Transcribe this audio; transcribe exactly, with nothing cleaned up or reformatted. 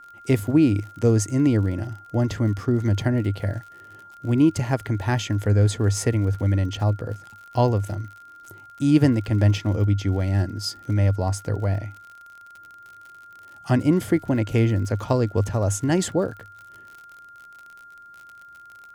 If we, those in the arena, want to improve maternity care, we need to have compassion for those who are sitting with women in childbirth, all of them, even the conventional O B G Y Ns who may have lost their way. On infrequent occasions, a colleague will tell us, "Nice work."